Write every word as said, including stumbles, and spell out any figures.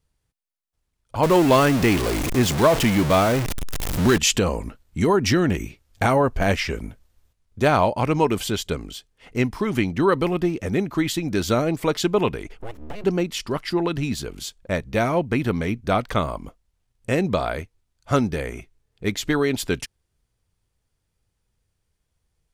AutoLine Daily is brought to you by Bridgestone, your journey, our passion. Dow Automotive Systems, improving durability and increasing design flexibility with Betamate structural adhesives at dow betamate dot com. And by Hyundai. Experience the